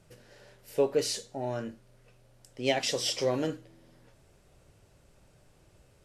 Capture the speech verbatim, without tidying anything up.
focus on the actual strumming.